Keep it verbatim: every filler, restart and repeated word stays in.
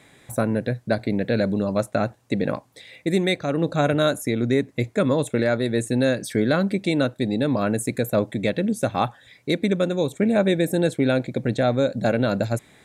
සන්නට දකින්නට ලැබුණු අවස්ථාත් තිබෙනවා. ඉතින් මේ කරුණු කාරණා සියලු දේත් එක්කම ඕස්ට්‍රේලියාවේ වෙසෙන ශ්‍රී ලාංකිකයින් අත්විඳින මානසික සෞඛ්‍ය ගැටලු සහ ඒ පිළිබඳව ඕස්ට්‍රේලියාවේ වෙසෙන ශ්‍රී ලාංකික ප්‍රජාව දරන අදහස්